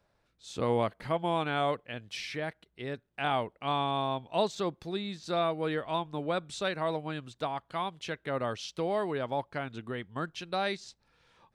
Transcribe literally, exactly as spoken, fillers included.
So uh, come on out and check it out. Um, also, please, uh, while you're on the website, harlan williams dot com, check out our store. We have all kinds of great merchandise.